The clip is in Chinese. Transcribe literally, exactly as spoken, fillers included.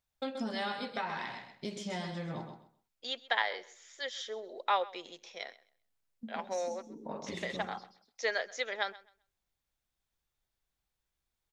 那可能要一百一天这种。一百四十五澳币一天，然后基本上真的基本上